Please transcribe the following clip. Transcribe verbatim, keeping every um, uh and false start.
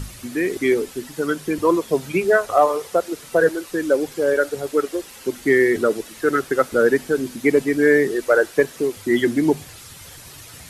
de que precisamente no los obliga a avanzar necesariamente en la búsqueda de grandes acuerdos, porque la oposición, en este caso la derecha, ni siquiera tiene eh, para el tercio que ellos mismos